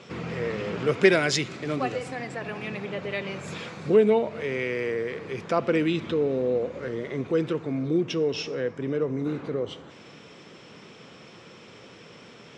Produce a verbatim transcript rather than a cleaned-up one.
eh, lo esperan allí, en Honduras. ¿Cuáles son esas reuniones bilaterales? Bueno, eh, está previsto eh, encuentros con muchos eh, primeros ministros